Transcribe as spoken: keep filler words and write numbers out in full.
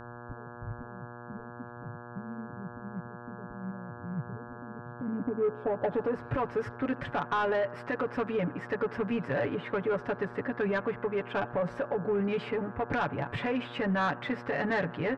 Powietrza. Także to jest proces, który trwa, ale z tego co wiem i z tego co widzę, jeśli chodzi o statystykę, to jakość powietrza w Polsce ogólnie się poprawia. Przejście na czyste energie